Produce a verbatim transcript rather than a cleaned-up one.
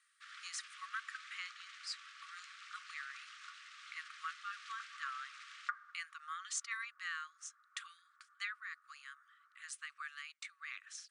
His former companions grew aweary, and one by one died, and the monastery bells tolled their requiem as they were laid to rest.